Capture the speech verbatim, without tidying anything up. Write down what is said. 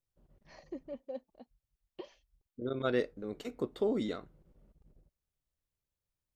車で、でも結構遠いやん。